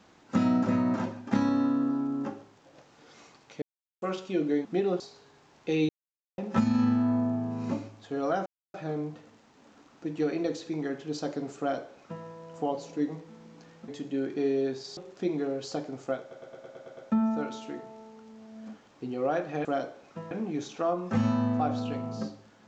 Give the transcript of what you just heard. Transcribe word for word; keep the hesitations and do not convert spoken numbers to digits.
Okay, first key we're going middle A. So your left hand, put your index finger to the second fret, fourth string. What to do is finger second fret, third string. In your right hand fret, and you strum five strings.